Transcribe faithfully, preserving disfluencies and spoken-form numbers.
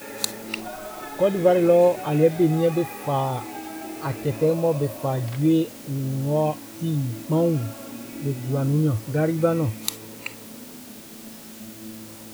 Côte d'Ivoire lo ale beni be fa akete mo be fa due ngo ti pon le guanunyo garibano